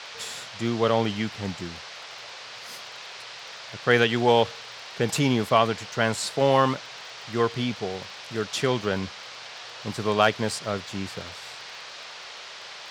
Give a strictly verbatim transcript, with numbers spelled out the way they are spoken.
do what only you can do. I pray that you will continue, Father, to transform your people, your children, into the likeness of Jesus.